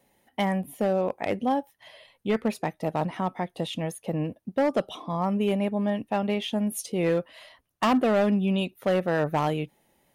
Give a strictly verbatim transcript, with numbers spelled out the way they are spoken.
And so I'd love your perspective on how practitioners can build upon the enablement foundations to add their own unique flavor or value.